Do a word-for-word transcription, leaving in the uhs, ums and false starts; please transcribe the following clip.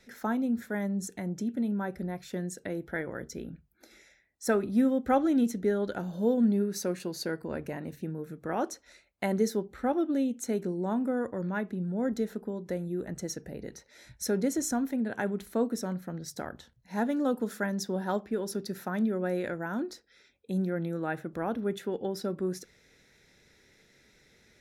finding friends and deepening my connections a priority. So you will probably need to build a whole new social circle again if you move abroad, and this will probably take longer or might be more difficult than you anticipated. So this is something that I would focus on from the start. Having local friends will help you also to find your way around in your new life abroad, which will also boost